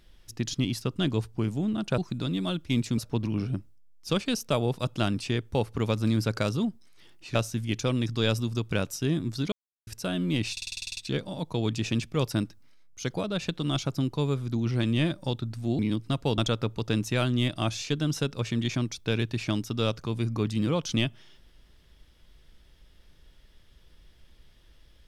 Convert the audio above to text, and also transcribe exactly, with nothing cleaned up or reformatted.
istotnego wpływu na czas do niemal pięciu z podróży. Co się stało w Atlancie po wprowadzeniu zakazu? Czasy wieczornych dojazdów do pracy wzrosły w całym mieście o około dziesięć procent. Przekłada się to na szacunkowe wydłużenie od dwóch minut na podróż. Oznacza to potencjalnie aż siedemset osiemdziesiąt cztery tysiące dodatkowych godzin rocznie,